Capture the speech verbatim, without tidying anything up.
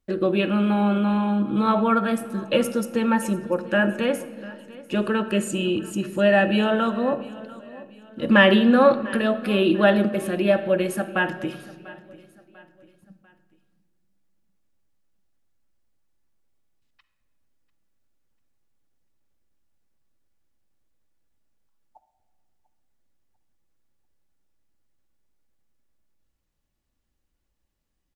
el gobierno no, no, no aborda est- estos temas importantes. Yo creo que si, si fuera biólogo eh, marino, creo que igual empezaría por esa parte.